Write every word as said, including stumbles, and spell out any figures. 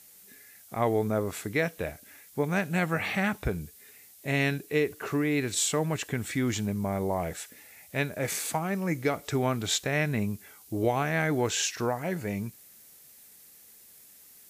I will never forget that. Well, that never happened. And it created so much confusion in my life. And I finally got to understanding why I was striving